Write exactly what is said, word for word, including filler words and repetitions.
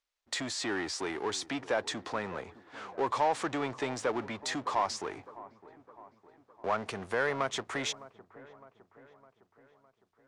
too seriously or speak that too plainly, or call for doing things that would be too costly. One can very much appreciate